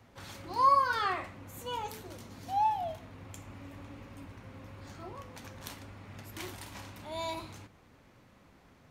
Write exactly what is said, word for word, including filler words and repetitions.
More! Seriously. How? Uh.